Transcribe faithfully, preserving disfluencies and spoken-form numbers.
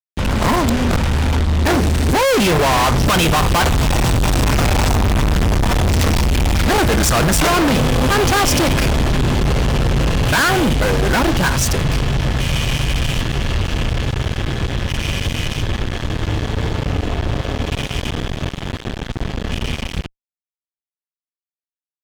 There you are, funny butt-butt. Now they decide to slam me. Fantastic. Fan-tastic.